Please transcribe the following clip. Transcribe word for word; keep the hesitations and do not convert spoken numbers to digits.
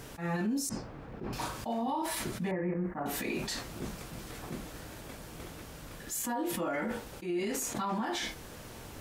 grams of barium sulfate. Sulfur is how much?